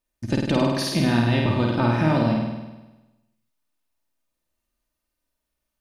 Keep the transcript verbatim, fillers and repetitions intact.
The dogs in our neighborhood are howling.